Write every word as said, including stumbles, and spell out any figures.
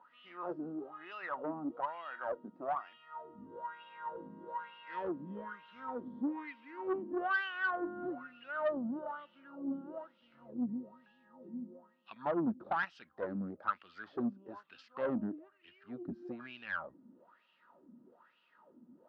He was really a long guard at the time. Among the classic Damon compositions is the standard If You Could See Me Now.